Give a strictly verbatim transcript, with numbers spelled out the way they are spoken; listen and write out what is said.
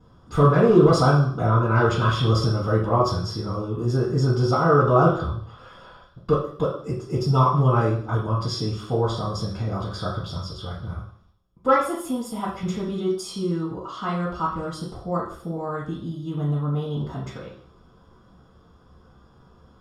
For many of us, I'm, I'm an Irish nationalist in a very broad sense, you know, is a, is a desirable outcome. But but it, it's not one I, I want to see forced on us in chaotic circumstances right now. Brexit seems to have contributed to higher popular support for the E U in the remaining country.